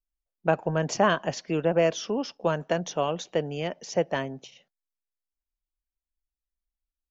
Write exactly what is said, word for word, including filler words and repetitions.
Va començar a escriure versos quan tan sols tenia set anys.